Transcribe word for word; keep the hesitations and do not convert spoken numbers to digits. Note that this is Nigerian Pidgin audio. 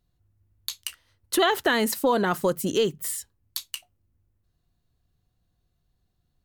twelve times four na forty-eight.